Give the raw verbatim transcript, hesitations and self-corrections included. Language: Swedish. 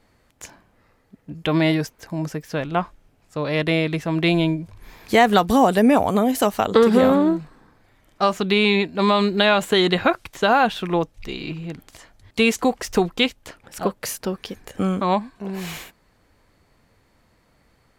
de är just homosexuella. Så är det liksom, det är ingen... Jävla bra demoner i så fall, tycker mm-hmm. jag. Alltså det är, när, man, när jag säger det högt så här så låter det helt... Det är skogstokigt. Skogstokigt. Mm. Ja. Mm.